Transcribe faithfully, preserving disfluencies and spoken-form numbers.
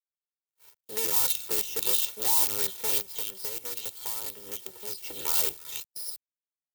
The Archbishop of Tuam retains some greater defined visitation rights.